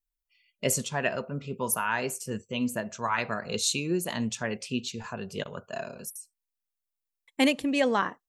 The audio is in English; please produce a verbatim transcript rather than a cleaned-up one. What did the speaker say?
is to try to open people's eyes to the things that drive our issues and try to teach you how to deal with those. And it can be a lot.